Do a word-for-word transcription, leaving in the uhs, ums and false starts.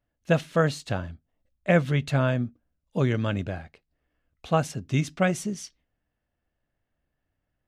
The first time, every time, or your money back. Plus, at these prices,